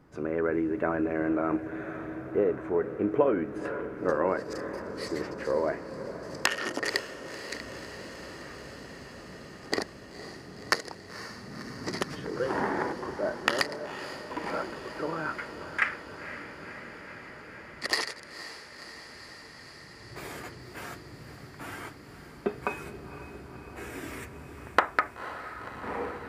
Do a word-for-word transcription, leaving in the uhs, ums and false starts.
Some air ready to go in there and, um, yeah, before it implodes. Alright, let's try. Actually, put that there. Go out.